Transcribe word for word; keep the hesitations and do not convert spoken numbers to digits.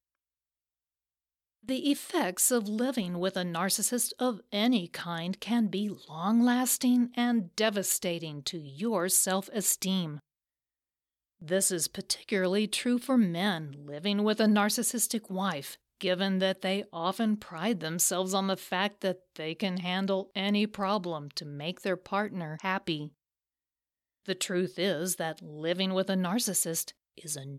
The effects of living with a narcissist of any kind can be long-lasting and devastating to your self-esteem. This is particularly true for men living with a narcissistic wife, given that they often pride themselves on the fact that they can handle any problem to make their partner happy. The truth is that living with a narcissist is a